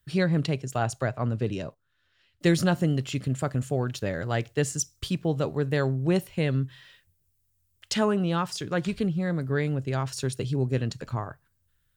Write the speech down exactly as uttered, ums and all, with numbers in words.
hear him take his last breath on the video. There's nothing that you can fucking forge there. Like, this is people that were there with him telling the officer, like, you can hear him agreeing with the officers that he will get into the car.